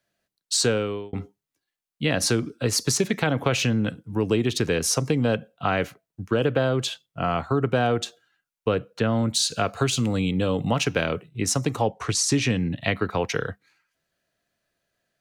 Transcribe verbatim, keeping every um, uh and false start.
So yeah, so a specific kind of question related to this, something that I've read about, uh, heard about, but don't uh, personally know much about, is something called precision agriculture.